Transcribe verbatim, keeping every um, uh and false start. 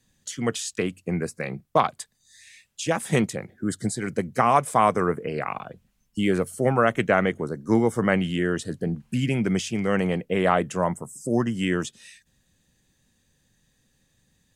too much stake in this thing. But Geoff Hinton, who is considered the godfather of A I, he is a former academic, was at Google for many years, has been beating the machine learning and A I drum for forty years.